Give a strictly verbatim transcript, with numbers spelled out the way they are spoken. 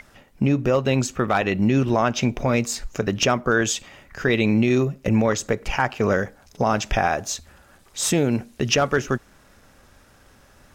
New buildings provided new launching points for the jumpers, creating new and more spectacular launch pads. Soon, the jumpers were